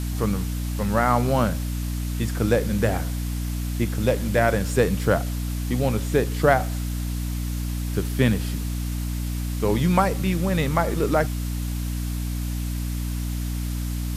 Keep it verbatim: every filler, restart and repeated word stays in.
from the from round one, he's collecting data. He's collecting data and setting traps. He want to set traps to finish you. So you might be winning, it might look like